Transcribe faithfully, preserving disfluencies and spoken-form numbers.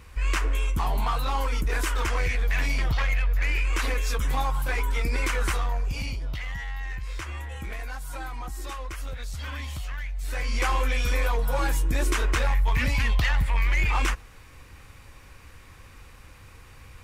On my lonely, that's the way to be. Catch a pump faking niggas on E. Man, I signed my soul to the streets. Say you only live once, this the death for me. I'm